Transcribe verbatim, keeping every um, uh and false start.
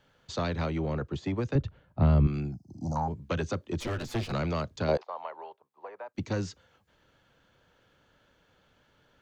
decide how you want to proceed with it. Um, you know, but it's up, it's your decision. I'm not, uh, it's not my role to delay that because